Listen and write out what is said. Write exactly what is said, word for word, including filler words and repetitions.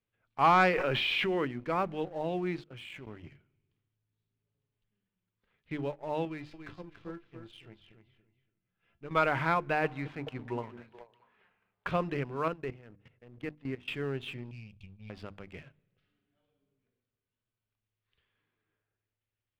I assure you, God will always assure you. He will always comfort and strengthen you. No matter how bad you think you've blown it, come to him, run to him, and get the assurance you need to rise up again.